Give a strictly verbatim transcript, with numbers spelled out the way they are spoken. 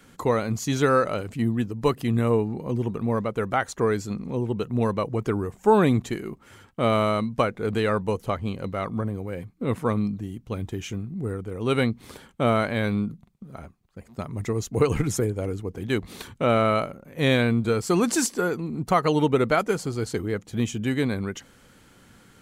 Cora and Caesar, uh, if you read the book, you know a little bit more about their backstories and a little bit more about what they're referring to. Uh, but they are both talking about running away from the plantation where they're living. Uh, and I think it's not much of a spoiler to say that is what they do. Uh, and uh, so let's just uh, talk a little bit about this. As I say, we have Tanisha Dugan and Rich.